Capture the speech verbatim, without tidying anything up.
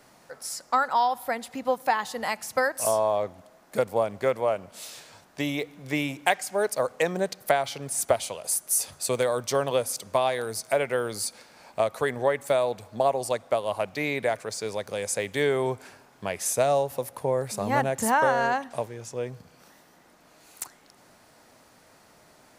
Aren't all French people fashion experts? Oh, uh, good one, good one. The, the experts are eminent fashion specialists. So there are journalists, buyers, editors, uh, Corinne Roitfeld, models like Bella Hadid, actresses like Léa Seydoux, myself, of course. I'm yeah, an expert, duh. obviously.